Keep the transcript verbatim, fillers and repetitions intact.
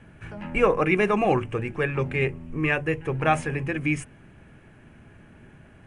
Io rivedo molto di quello che mi ha detto Brass nell'intervista.